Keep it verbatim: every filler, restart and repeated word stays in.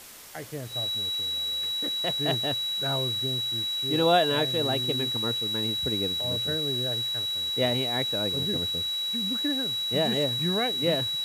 I can't talk more shit about that. Dude, that was gangster shit. You know what? And I actually like him in commercials, man. He's pretty good in commercials. Oh, apparently, yeah, he's kind of funny. Yeah, he actually like him in commercials. Dude, look at him. Yeah, just, yeah. You're right. Yeah.